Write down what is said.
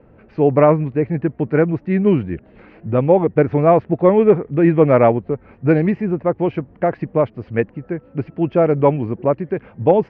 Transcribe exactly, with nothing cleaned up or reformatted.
съобразно техните потребности и нужди. Да мога персонал спокойно да, да идва на работа, да не мисли за това какво ще, как си плаща сметките, да си получава редовно заплатите. Болницата